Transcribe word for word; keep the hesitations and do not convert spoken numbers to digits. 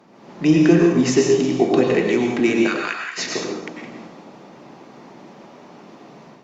Megan recently opened a new Plain Naan restaurant.